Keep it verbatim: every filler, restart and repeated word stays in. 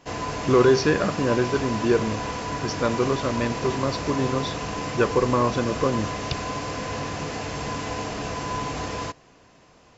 Florece a finales del invierno, estando los amentos masculinos ya formados en otoño.